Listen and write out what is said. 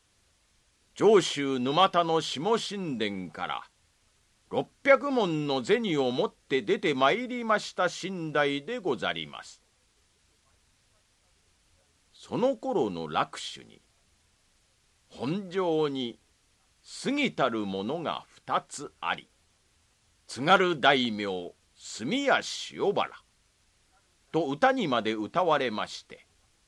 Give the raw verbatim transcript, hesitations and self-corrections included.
上州沼田の下神殿から六百文の銭を持って出てまいりました身代でござります。その頃の落首に本上に過ぎたるものが二つあり、津軽大名住谷塩原と歌にまで歌われまして、